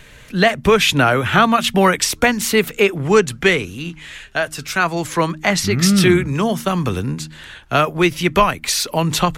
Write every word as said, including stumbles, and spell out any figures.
Let Bush know how much more expensive it would be uh, to travel from Essex mm. to Northumberland uh, with your bikes on top